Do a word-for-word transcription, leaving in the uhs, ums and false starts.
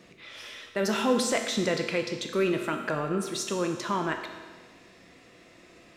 There was a whole section dedicated to greener front gardens, restoring tarmac